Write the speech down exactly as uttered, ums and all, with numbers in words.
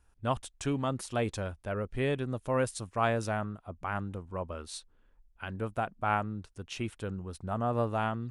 Not two months later there appeared in the forests of Ryazan a band of robbers, and of that band the chieftain was none other than